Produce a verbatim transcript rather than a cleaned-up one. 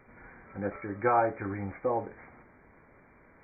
and that's your guide to reinstall this.